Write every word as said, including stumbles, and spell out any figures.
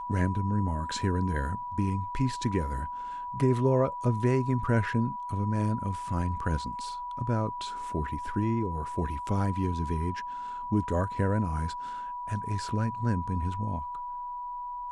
random remarks here and there, being pieced together, gave Laura a vague impression of a man of fine presence, about forty-three or forty-five years of age, with dark hair and eyes, and a slight limp in his walk.